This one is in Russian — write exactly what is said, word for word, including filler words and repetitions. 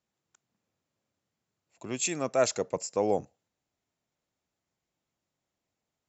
включи наташка под столом